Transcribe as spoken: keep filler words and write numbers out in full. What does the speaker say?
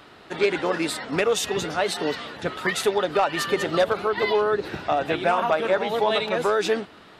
The day to go to these middle schools and high schools to preach the Word of God. These kids have never heard the Word. Uh, they're bound by every form of perversion.